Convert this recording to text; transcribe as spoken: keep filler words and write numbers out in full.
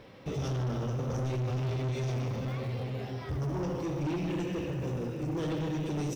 വീണ്ടെടുക്കപ്പെട്ടത് ഇന്ന് അനുഭവിക്കുന്ന